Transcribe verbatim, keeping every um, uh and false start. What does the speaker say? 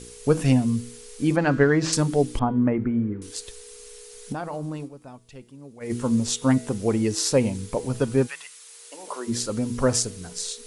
With him, even a very simple pun may be used, not only without taking away from the strength of what he is saying, but with a vivid increase of impressiveness.